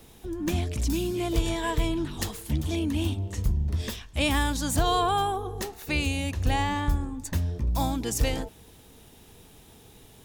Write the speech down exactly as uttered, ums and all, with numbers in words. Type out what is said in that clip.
Merkt meine Lehrerin hoffentlich nicht. Ich habe schon so viel gelernt und es wird